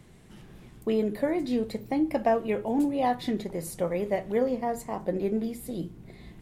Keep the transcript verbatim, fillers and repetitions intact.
We encourage you to think about your own reaction to this story that really has happened in B C.